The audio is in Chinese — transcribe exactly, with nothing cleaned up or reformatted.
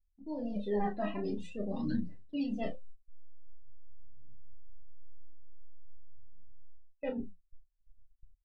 不过你也知道，他都还没去过呢，就一直就